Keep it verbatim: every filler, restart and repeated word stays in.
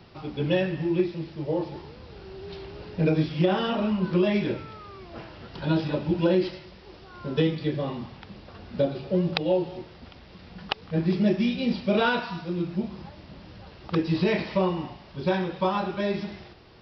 The Man Who Listens to Horses. En dat is jaren geleden. En als je dat boek leest, dan denk je van, dat is ongelooflijk. En het is met die inspiratie van het boek, dat je zegt van, we zijn met paarden bezig.